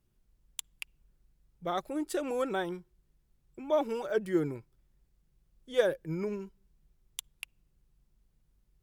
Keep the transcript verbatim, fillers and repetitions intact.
Baako nkyɛmu nan mmɔho aduonu yɛ num.